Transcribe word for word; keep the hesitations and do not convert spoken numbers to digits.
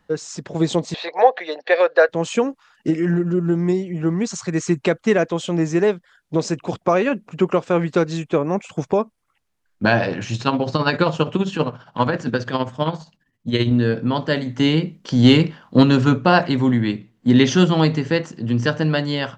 Heu, c'est prouvé scientifiquement qu'il y a une période d'attention et le le le mei le mieux, ça serait d'essayer de capter l'attention des élèves dans cette courte période plutôt que leur faire huit heures dix-huit heures, non, tu trouves pas? Bah, je suis cent pour cent d'accord, surtout sur. En fait, c'est parce qu'en France, il y a une mentalité qui est on ne veut pas évoluer. Et les choses ont été faites d'une certaine manière